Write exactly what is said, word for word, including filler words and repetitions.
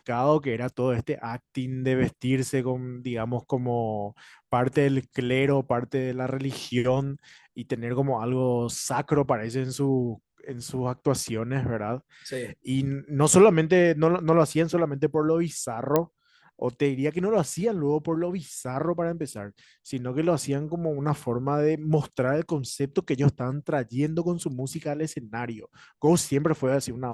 rebuscado que era todo este acting de vestirse con, digamos, como parte del clero, parte de la religión y tener como algo sacro, parece, en su, en sus actuaciones, ¿verdad? Sí. Y no solamente, no, lo- no lo hacían solamente por lo bizarro, o te diría que no lo hacían luego por lo bizarro para empezar, sino que lo hacían como una forma de mostrar el concepto que ellos estaban trayendo con su música al escenario. Ghost siempre fue así, una